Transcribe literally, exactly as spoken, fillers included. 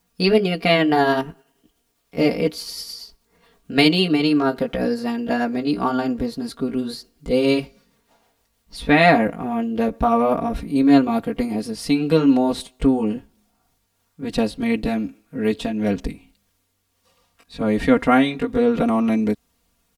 Even you can uh, it's many many marketers and uh, many online business gurus, they swear on the power of email marketing as a single most tool which has made them rich and wealthy. So if you're trying to build an online business,